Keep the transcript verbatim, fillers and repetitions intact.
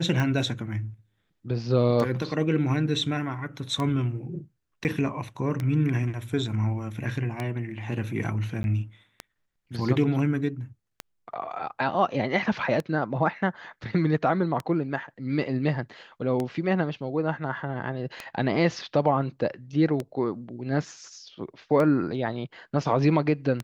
الهندسة كمان. انت انت بالظبط. كراجل مهندس مهما قعدت تصمم وتخلق افكار، مين اللي هينفذها؟ ما هو في الاخر العامل الحرفي او الفني. فهو دور بالظبط. مهم جدا. اه آه، يعني احنا في حياتنا، ما هو احنا بنتعامل مع كل المح... الم- المهن. ولو في مهنة مش موجودة احنا احنا يعني، انا اسف طبعا، تقدير وك... وناس فوق ال... يعني ناس عظيمة جدا